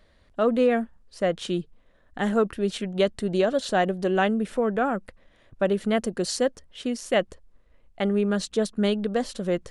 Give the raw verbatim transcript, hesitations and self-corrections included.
"Oh dear," said she, "I hoped we should get to the other side of the line before dark, but if Netteke's set, she's set, and we must just make the best of it."